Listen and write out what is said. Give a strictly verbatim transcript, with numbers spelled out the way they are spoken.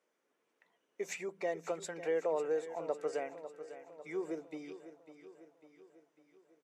If you can concentrate always on the present, you will be